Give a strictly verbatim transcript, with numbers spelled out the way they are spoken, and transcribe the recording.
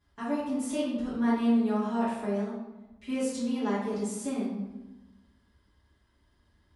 I reckon Satan put my name in your heart, Frale. 'Pears to me like it is sin."